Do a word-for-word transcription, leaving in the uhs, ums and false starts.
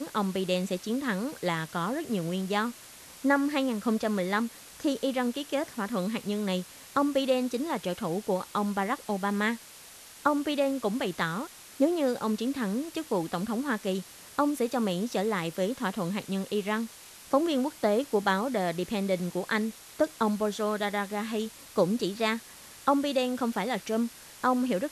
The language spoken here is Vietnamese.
ông Biden sẽ chiến thắng là có rất nhiều nguyên do. Năm hai không một năm, khi Iran ký kết thỏa thuận hạt nhân này, ông Biden chính là trợ thủ của ông Barack Obama. Ông Biden cũng bày tỏ, nếu như ông chiến thắng chức vụ Tổng thống Hoa Kỳ, ông sẽ cho Mỹ trở lại với thỏa thuận hạt nhân Iran. Phóng viên quốc tế của báo The Independent của Anh, tức ông Bojo Dadagahi, cũng chỉ ra, ông Biden không phải là Trump, ông hiểu rất